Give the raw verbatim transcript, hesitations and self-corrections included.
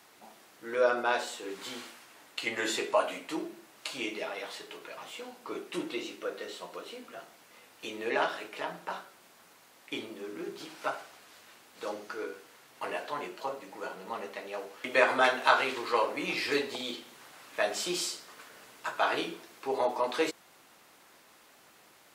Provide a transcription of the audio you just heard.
Le Hamas dit qu'il ne sait pas du tout qui est derrière cette opération, que toutes les hypothèses sont possibles. Il ne la réclame pas. Il ne le dit pas. Donc, euh, on attend les preuves du gouvernement Netanyahou. Lieberman arrive aujourd'hui, jeudi vingt-six, à Paris, pour rencontrer